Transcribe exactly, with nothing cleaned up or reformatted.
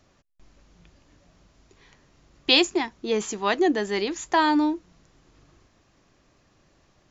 песня я сегодня до зари встану